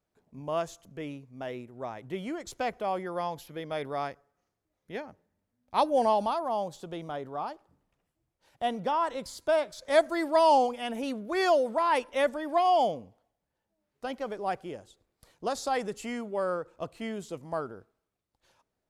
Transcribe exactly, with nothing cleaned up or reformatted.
must be made right. Do you expect all your wrongs to be made right? Yeah. I want all my wrongs to be made right. And God expects every wrong, and He will right every wrong. Think of it like this. Let's say that you were accused of murder.